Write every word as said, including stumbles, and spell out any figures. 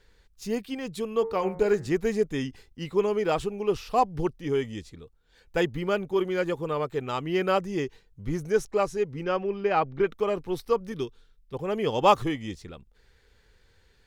Check ইনের জন্য কাউন্টারে যেতে যেতেই ইকোনমির আসনগুলো সব ভর্তি হয়ে গিয়েছিল, তাই বিমানকর্মীরা যখন আমাকে নামিয়ে না দিয়ে বিজনেস ক্লাসে বিনামূল্যে আপগ্রেড করার প্রস্তাব দিল, তখন আমি অবাক হয়ে গিয়েছিলাম।